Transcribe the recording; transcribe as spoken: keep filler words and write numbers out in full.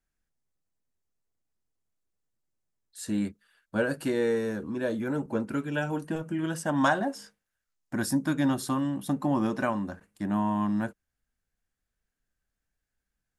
Sí. Bueno, es que, mira, yo no encuentro que las últimas películas sean malas, pero siento que no son, son como de otra onda, que no, no es